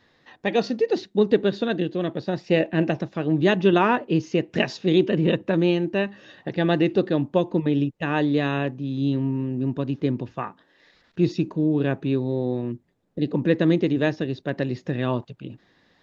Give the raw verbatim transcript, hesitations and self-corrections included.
Perché ho sentito s molte persone, addirittura una persona si è andata a fare un viaggio là e si è trasferita direttamente, perché m'ha detto che è un po' come l'Italia di un di un po' di tempo fa, più sicura, più quindi completamente diversa rispetto agli stereotipi.